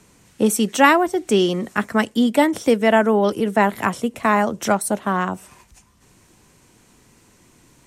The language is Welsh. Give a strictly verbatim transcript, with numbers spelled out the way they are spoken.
Es i draw at y dyn ac mae ugain llyfr ar ôl i'r ferch allu cael dros yr haf.